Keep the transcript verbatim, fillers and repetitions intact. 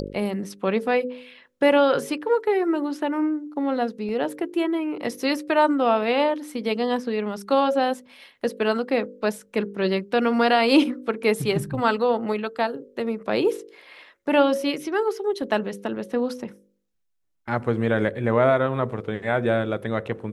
en Spotify, pero sí como que me gustaron como las vibras que tienen. Estoy esperando a ver si llegan a subir más cosas, esperando que pues que el proyecto no muera ahí, porque sí es como algo muy local de mi país, pero sí, sí me gusta mucho, tal vez, tal vez te guste. Ah, pues mira, le, le voy a dar una oportunidad, ya la tengo aquí apuntada.